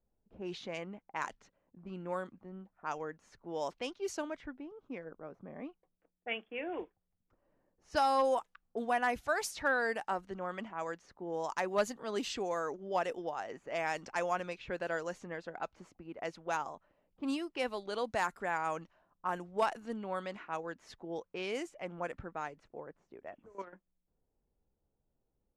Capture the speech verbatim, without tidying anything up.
education at the Norman Howard School. Thank you so much for being here, Rosemary. Thank you. So when I first heard of the Norman Howard School, I wasn't really sure what it was, and I want to make sure that our listeners are up to speed as well. Can you give a little background on what the Norman Howard School is and what it provides for its students? Sure.